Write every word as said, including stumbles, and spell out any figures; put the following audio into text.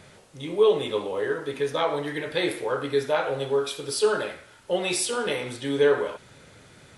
You will need a lawyer, because that one you're going to pay for, because that only works for the surname. Only surnames do their will.